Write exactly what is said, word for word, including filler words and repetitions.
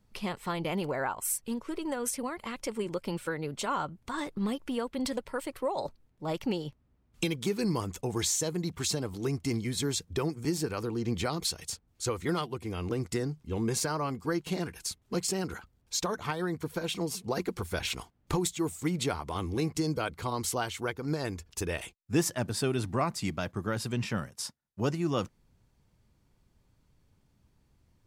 can't find anywhere else, including those who aren't actively looking for a new job, but might be open to the perfect role, like me. In a given month, over seventy percent of LinkedIn users don't visit other leading job sites. So if you're not looking on LinkedIn, you'll miss out on great candidates, like Sandra. Start hiring professionals like a professional. Post your free job on linkedin.com slash recommend today. This episode is brought to you by Progressive Insurance. Whether you love